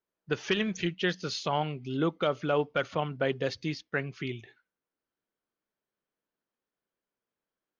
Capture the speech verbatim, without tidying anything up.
The film features the song "The Look of Love" performed by Dusty Springfield.